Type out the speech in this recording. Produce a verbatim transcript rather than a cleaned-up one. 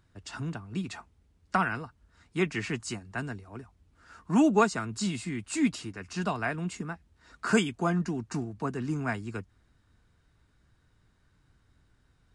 成长历程。当然了，也只是简单的聊聊。如果想继续具体的知道来龙去脉，可以关注主播的另外一个